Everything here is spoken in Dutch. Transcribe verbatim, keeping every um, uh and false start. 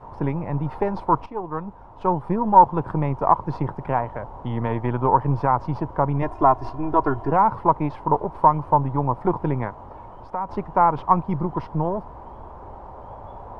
en Defence for Children zoveel mogelijk gemeenten achter zich te krijgen. Hiermee willen de organisaties het kabinet laten zien dat er draagvlak is voor de opvang van de jonge vluchtelingen. Staatssecretaris Ankie Broekers-Knol